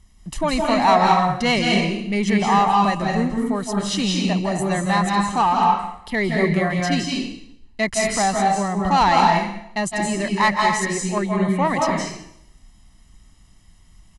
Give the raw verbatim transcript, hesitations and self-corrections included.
twenty-four hour day measured off by the brute force machine that was their master clock carried no guarantee, express or implied, as to either accuracy or uniformity.